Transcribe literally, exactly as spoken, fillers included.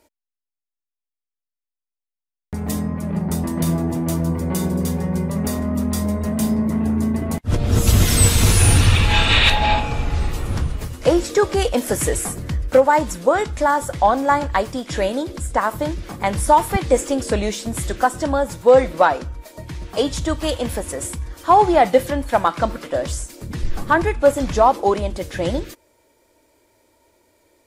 H two K Infosys provides world-class online I T training, staffing, and software testing solutions to customers worldwide. H two K Infosys, how we are different from our competitors. one hundred percent job-oriented training,